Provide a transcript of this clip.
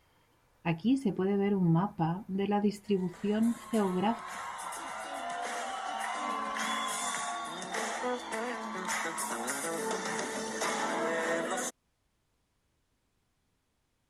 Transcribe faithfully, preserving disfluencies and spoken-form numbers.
Aquí se puede ver un mapa de la distribución geográfica.